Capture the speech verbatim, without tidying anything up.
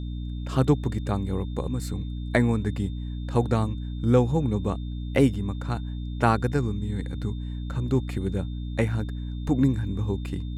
ꯊꯥꯗꯣꯛꯄꯒꯤ ꯇꯥꯡ ꯌꯧꯔꯛꯄ ꯑꯃꯁꯨꯡ ꯑꯩꯉꯣꯟꯗꯒꯤ ꯊꯧꯗꯥꯡ ꯂꯧꯍꯧꯅꯕ ꯑꯩꯒꯤ ꯃꯈꯥ ꯇꯥꯒꯗꯕ ꯃꯤꯑꯣꯏ ꯑꯗꯨ ꯈꯪꯗꯣꯛꯈꯤꯕꯗ ꯑꯩꯍꯥꯛ ꯄꯨꯛꯅꯤꯡ ꯍꯟꯕ ꯍꯧꯈꯤ ꯫